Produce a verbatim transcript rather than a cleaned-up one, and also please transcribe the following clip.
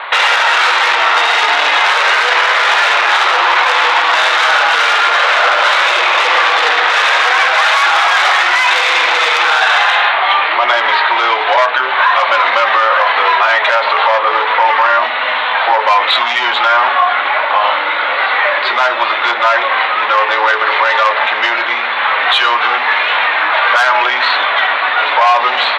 Two years now. Um, tonight was a good night. You know, they were able to bring out the community, the children, families, the fathers.